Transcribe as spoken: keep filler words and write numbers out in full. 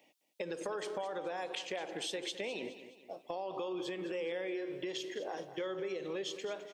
In the first part of Acts chapter sixteen, Paul goes into the area of Derbe and Lystra,